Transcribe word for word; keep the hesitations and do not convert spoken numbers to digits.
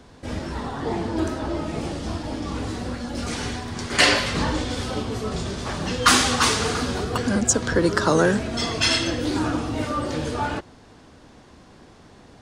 That's a pretty color.